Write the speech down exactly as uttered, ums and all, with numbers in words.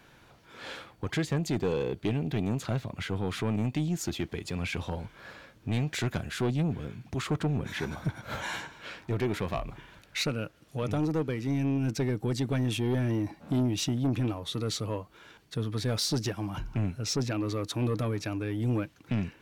我之前记得别人对您采访的时候说，您第一次去北京的时候，您只敢说英文，不说中文，是吗？有这个说法吗？是的，我当时到北京这个国际关系学院英语系应聘老师的时候，就是不是要试讲嘛？嗯，试讲的时候从头到尾讲的英文。嗯，